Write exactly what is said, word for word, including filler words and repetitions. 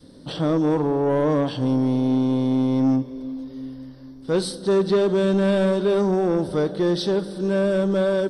أرحم الراحمين فاستجبنا له فكشفنا ما